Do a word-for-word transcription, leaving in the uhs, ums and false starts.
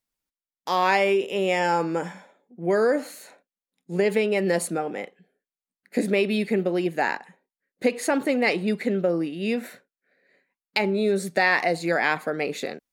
I am worth living in this moment. Because maybe you can believe that. Pick something that you can believe and use that as your affirmation.